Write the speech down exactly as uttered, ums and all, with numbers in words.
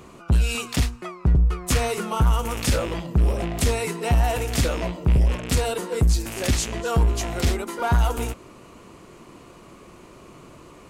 Eat. Tell your mama, tell them what. Tell your daddy, tell them what. Tell the bitches that you know what you heard about me.